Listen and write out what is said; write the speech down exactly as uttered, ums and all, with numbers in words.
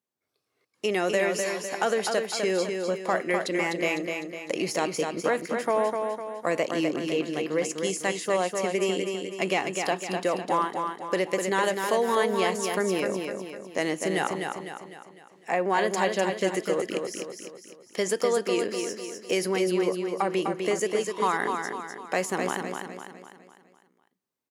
You know, there's, you know, there's, there's other stuff too, too with partner, partner demanding, demanding that you stop that you taking birth control, control or that or you that engage in like risky, risky sexual, sexual activity. activity. Again, Again stuff, stuff you don't, don't want. want. But if it's but not if a full-on yes from you, you, then it's then a no. It's a no. I want to touch on physical abuse. Physical abuse is when you are being physically harmed by someone.